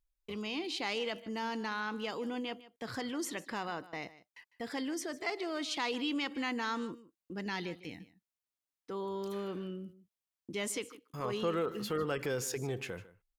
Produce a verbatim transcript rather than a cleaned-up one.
میں شاعر اپنا نام یا انہوں نے تخلص رکھا ہوا ہوتا ہے. تخلص ہوتا ہے جو شاعری میں اپنا نام بنا لیتے ہیں. تو جیسے کوئی sort of like a signature.